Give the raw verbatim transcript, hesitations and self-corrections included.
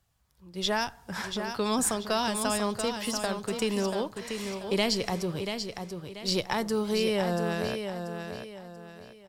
Déjà, Déjà, on commence encore on commence à s'orienter encore plus vers le côté neuro. Côté neuro. Et là, j'ai adoré. Et là, j'ai adoré. J'ai adoré. J'ai adoré. Euh, euh,